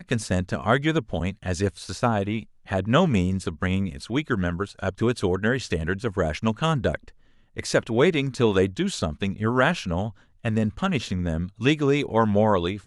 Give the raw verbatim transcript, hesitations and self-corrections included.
consent to argue the point as if society had no means of bringing its weaker members up to its ordinary standards of rational conduct, except waiting till they do something irrational and then punishing them legally or morally